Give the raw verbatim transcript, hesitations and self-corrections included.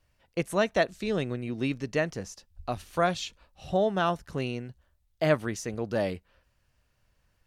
It's like that feeling when you leave the dentist, a fresh, whole mouth clean every single day.